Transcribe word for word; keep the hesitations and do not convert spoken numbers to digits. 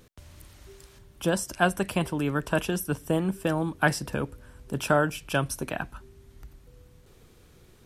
Just as the cantilever touches the thin film isotope, the charge jumps the gap.